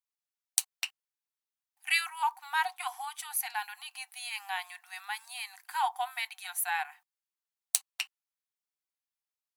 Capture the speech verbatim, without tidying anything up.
Riwruok mar johocho oselando ni gidhi e ng'anyo dwe manyien ka ok omedgi osara.